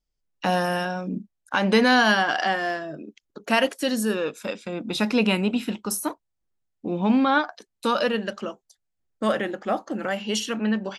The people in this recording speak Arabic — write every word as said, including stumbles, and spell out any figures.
آم، عندنا كاركترز بشكل جانبي في القصة، وهم طائر الإقلاق. طائر الإقلاق كان رايح يشرب من البحيرة